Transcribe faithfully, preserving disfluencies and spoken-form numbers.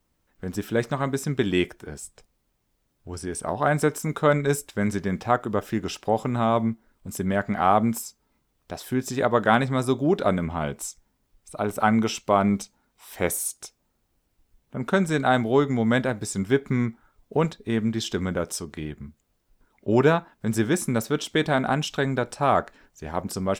wenn sie vielleicht noch ein bisschen belegt ist. Wo Sie es auch einsetzen können, ist, wenn Sie den Tag über viel gesprochen haben und Sie merken abends, das fühlt sich aber gar nicht mal so gut an im Hals. Ist alles angespannt, fest. Dann können Sie in einem ruhigen Moment ein bisschen wippen und eben die Stimme dazu geben. Oder wenn Sie wissen, das wird später ein anstrengender Tag, Sie haben zum Beispiel